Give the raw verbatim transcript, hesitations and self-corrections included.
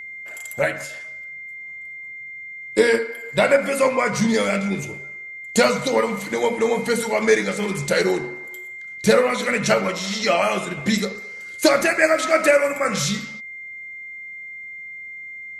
Right. Eh, that person on my junior adults. Tell us what they want to face of America, some of the Tyrone. Terror is going to jump what she house the bigger. So tell me, I'm going to tell on my sheep.